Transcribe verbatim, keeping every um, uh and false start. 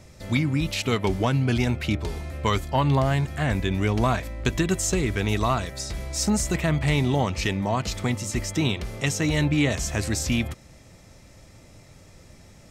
We reached over one million people, both online and in real life. But did it save any lives? Since the campaign launch in March twenty sixteen, S A N B S has received